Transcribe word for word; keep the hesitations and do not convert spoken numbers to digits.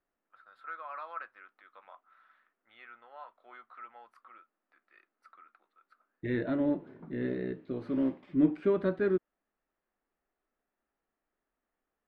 それが現れてるっていうか、まあ、見えるのはこういう車を作るって言って作るってことですかね。えー、あの、えー、っとその目標を立てる